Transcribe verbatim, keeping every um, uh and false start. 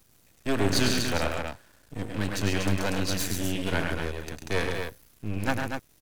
夜じゅうじから、まあ、一応夜中にじ過ぎぐらいまでやってて、うん、なんか